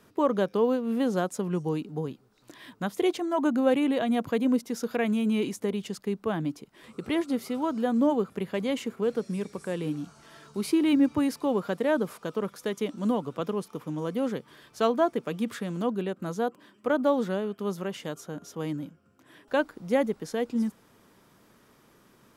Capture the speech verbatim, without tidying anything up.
пор готовы ввязаться в любой бой. На встрече много говорили о необходимости сохранения исторической памяти, и прежде всего для новых, приходящих в этот мир поколений. Усилиями поисковых отрядов, в которых, кстати, много подростков и молодежи, солдаты, погибшие много лет назад, продолжают возвращаться с войны. Как дядя писательницы